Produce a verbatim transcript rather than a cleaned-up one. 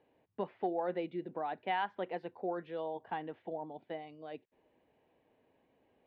before they do the broadcast, like as a cordial kind of formal thing. Like,